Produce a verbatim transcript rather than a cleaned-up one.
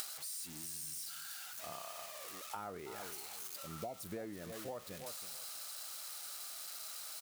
synapses uh, area, and that's very important.